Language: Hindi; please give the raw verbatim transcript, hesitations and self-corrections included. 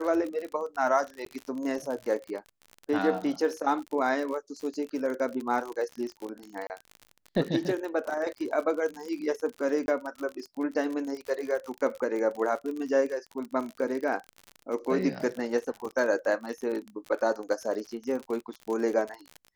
वाले मेरे बहुत नाराज हुए कि तुमने ऐसा क्या किया। फिर जब हाँ टीचर शाम को आए, वह तो सोचे कि लड़का बीमार होगा इसलिए स्कूल नहीं आया। तो टीचर ने बताया कि अब अगर नहीं यह सब करेगा, मतलब स्कूल टाइम में नहीं करेगा तो कब करेगा, बुढ़ापे में जाएगा स्कूल बंक करेगा और कोई सही दिक्कत बात है। नहीं, यह सब होता रहता है, मैं इसे बता दूंगा सारी चीजें और कोई कुछ बोलेगा नहीं।